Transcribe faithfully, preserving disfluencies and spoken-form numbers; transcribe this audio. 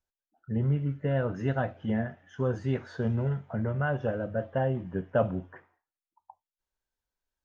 Les militaires irakiens choisirent ce nom en hommage à la bataille de Tabouk.